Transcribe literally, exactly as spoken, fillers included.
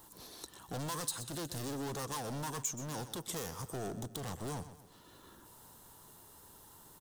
엄마가 자기를 데리고 오다가 엄마가 죽으면 어떻게 하고 묻더라고요.